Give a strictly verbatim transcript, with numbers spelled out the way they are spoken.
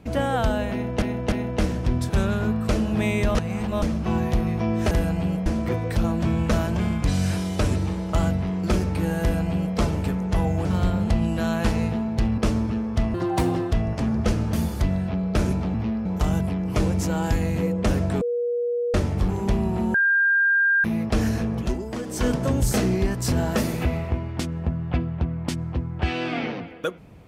ได้เธอคงไม่ยอมให้งอนไปกันกับคำนั้นอึดอัดเหลือเกินต้องเก็บเอาไว้ข้างในอึดอัดหัวใจแต่ก็กลัวเธอต้องเสียใจ